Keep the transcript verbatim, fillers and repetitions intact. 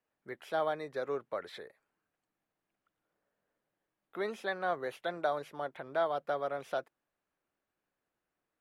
વિકસાવવાની જરૂર પડશે. ક્વીન્સલેન્ડના વેસ્ટર્ન ડાઉન્સમાં ઠંડા વાતાવરણ સાથે